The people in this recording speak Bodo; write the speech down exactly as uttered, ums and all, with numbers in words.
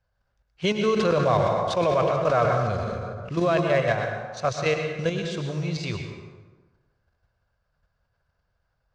हिन्दु धोरोमाव सल'बाथाफोरा बुङो लुवानियाया सासे नै सुबुंनि जिउ।